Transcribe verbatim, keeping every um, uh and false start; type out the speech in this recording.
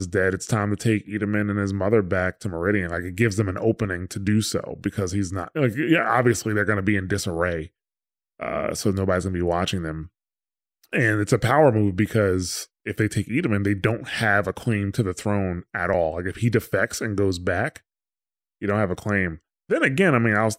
is dead, it's time to take Itamen and his mother back to Meridian. Like, it gives them an opening to do so because he's not, like, yeah, obviously they're going to be in disarray. Uh, so nobody's going to be watching them. And it's a power move because if they take Itamen, they don't have a claim to the throne at all. Like, if he defects and goes back, you don't have a claim. Then again, I mean, I was